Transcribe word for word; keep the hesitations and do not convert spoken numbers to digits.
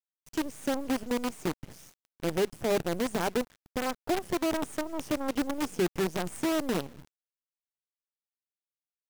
extinção dos municípios. O evento foi organizado pela Confederação Nacional de Municípios, a C N M.